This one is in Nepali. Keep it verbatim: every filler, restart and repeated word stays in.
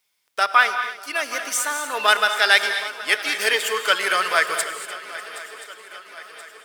तपाईं किन यति सानो मर्मतका लागि यति धेरै शुल्क लिइरहनु भएको छ?